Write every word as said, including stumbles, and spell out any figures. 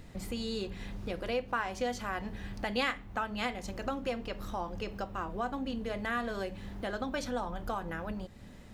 ซีเดี๋ยวก็ได้ไปเชื่อฉันแต่เนี้ยตอนเนี้ยเดี๋ยวฉันก็ต้องเตรียมเก็บของเก็บกระเป๋าว่าต้องบินเดือนหน้าเลยเดี๋ยวเราต้องไปฉลองกันก่อนนะวันนี้